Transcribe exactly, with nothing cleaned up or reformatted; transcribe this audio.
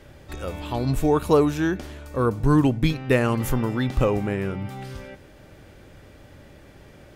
of home foreclosure or a brutal beatdown from a repo man.